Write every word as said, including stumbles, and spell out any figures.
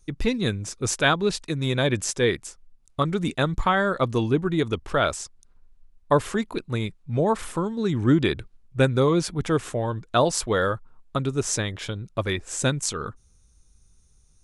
Opinions established in the United States under the empire of the liberty of the press are frequently more firmly rooted than those which are formed elsewhere under the sanction of a censor.